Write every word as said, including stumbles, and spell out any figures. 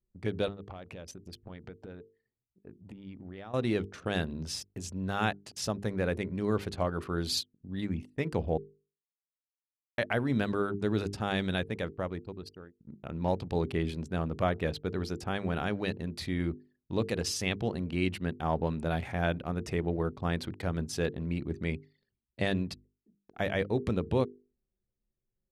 a good bit on the podcast at this point, but the the reality of trends is not something that I think newer photographers really think a whole. I, I remember there was a time, and I think I've probably told this story on multiple occasions now on the podcast, but there was a time when I went into look at a sample engagement album that I had on the table where clients would come and sit and meet with me. And I, I opened the book